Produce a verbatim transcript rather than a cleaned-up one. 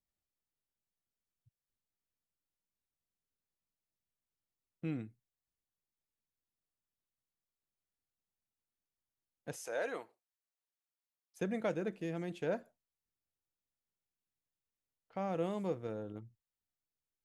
Hum, é sério? Sem brincadeira que realmente é? Caramba, velho.